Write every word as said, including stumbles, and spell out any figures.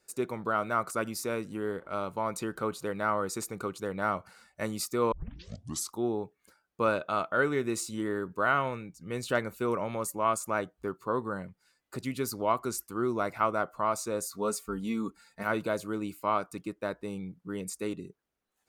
stick on Brown now? Because like you said, you're a volunteer coach there now or assistant coach there now, and you still the school. But uh, earlier this year, Brown men's track and field almost lost like their program. Could you just walk us through like how that process was for you and how you guys really fought to get that thing reinstated?